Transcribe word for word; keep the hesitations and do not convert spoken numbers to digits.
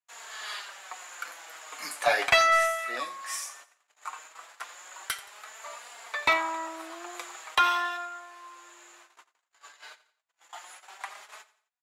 tighten things.